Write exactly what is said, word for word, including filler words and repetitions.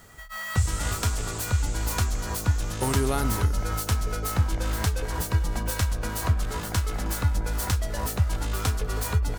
Audiolandia.